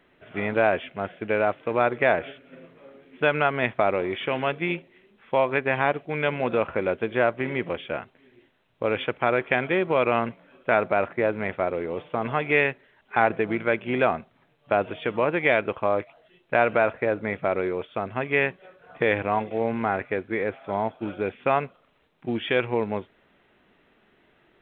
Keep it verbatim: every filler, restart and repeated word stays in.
این رشت مسیر رفت و برگشت. ضمن محورهای شمالی فاقد هر گونه مداخلات جوی می باشند. بارش پراکنده باران در برخی از محورهای استانهای اردبیل و گیلان، وزش باد گرد و خاک در برخی از محورهای استانهای تهران، قم، مرکزی، اصفهان، خوزستان، بوشهر، هرمز